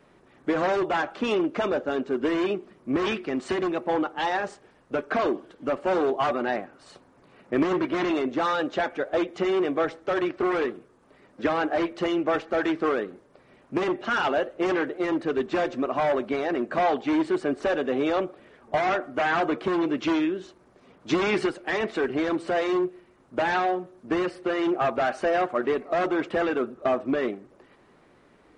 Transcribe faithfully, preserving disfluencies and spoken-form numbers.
Behold, thy king cometh unto thee, meek, and sitting upon the ass, the colt, the foal of an ass. And then beginning in John chapter eighteen and verse thirty-three. John eighteen, verse thirty-three. Then Pilate entered into the judgment hall again, and called Jesus, and said unto him, Art thou the King of the Jews? Jesus answered him, saying, Thou this thing of thyself, or did others tell it of, of me?